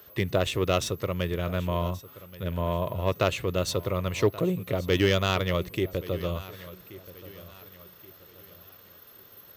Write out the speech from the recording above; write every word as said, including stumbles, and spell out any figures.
tintásvadászatra megy rá, nem a, nem a hatásvadászatra, hanem sokkal inkább egy olyan árnyalt képet ad a